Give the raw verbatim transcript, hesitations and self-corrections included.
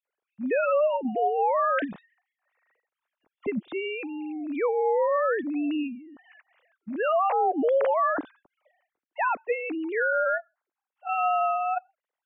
No more touching your knees. No more tapping your